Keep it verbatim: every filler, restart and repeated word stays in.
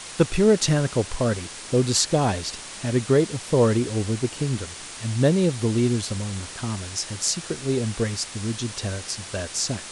The puritanical party, though disguised, had a great authority over the kingdom, and many of the leaders among the Commons had secretly embraced the rigid tenets of that sect.